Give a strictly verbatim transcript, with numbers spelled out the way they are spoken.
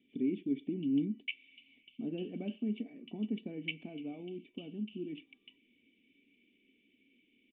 três, gostei muito. Mas é, é basicamente, conta a história de um casal, tipo, aventuras.